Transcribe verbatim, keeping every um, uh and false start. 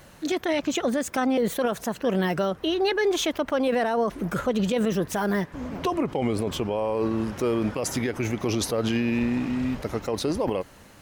Będzie to jakieś odzyskanie surowca wtórnego i nie będzie się to poniewierało choć gdzie wyrzucane. Dobry pomysł, no trzeba ten plastik jakoś wykorzystać i, i taka kaucja jest dobra.